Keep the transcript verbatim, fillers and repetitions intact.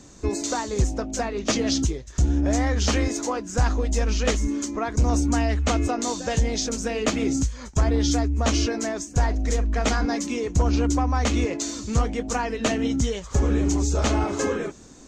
Устали и стоптали чешки. Эх, жизнь, хоть захуй держись. Прогноз моих пацанов в дальнейшем заебись. Порешать машины, встать крепко на ноги. Боже, помоги, ноги правильно веди. Хули мусора, хули